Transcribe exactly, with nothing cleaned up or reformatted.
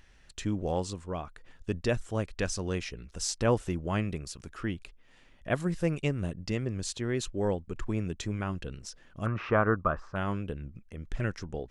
Two walls of rock, the death-like desolation, the stealthy windings of the creek. Everything in that dim and mysterious world between the two mountains, unshattered by sound and impenetrable